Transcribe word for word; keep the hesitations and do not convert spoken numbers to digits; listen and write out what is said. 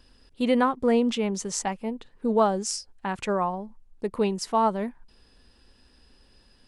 He did not blame James the Second, who was, after all, the Queen's father.